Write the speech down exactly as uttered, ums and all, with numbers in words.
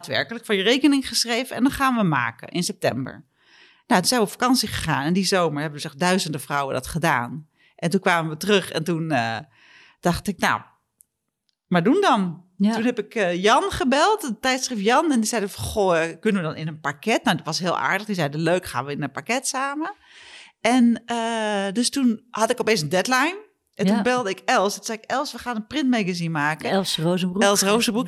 daadwerkelijk van je rekening geschreven en dan gaan we maken in september. Nou, toen zijn we op vakantie gegaan en die zomer hebben dus echt duizenden vrouwen dat gedaan. En toen kwamen we terug en toen uh, dacht ik, nou, maar doen dan. Ja. Toen heb ik uh, Jan gebeld, het tijdschrift Jan. En die zeiden van, goh, kunnen we dan in een pakket? Nou, dat was heel aardig. Die zeiden, leuk, gaan we in een pakket samen. En uh, dus toen had ik opeens een deadline. En ja. toen belde ik Els. Toen zei ik, Els, we gaan een printmagazine maken. Els Rozenbroek. Els Rozenbroek.